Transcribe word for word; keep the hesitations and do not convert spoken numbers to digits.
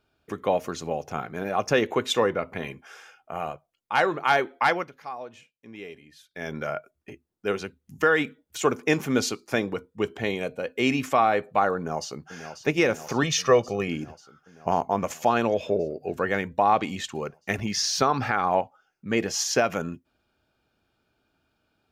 favorite golfers of all time. And I'll tell you a quick story about Payne. Uh, I, I, I went to college in the eighties, and uh, there was a very sort of infamous thing with, with Payne at the eighty-five Byron Nelson. Nelson I think he had a three-stroke Nelson, lead Nelson, Nelson, uh, on the final hole over a guy named Bob Eastwood, and he somehow made a seven